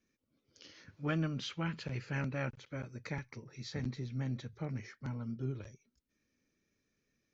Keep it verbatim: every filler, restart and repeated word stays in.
When Mswati found out about the cattle, he sent his men to punish Malambule.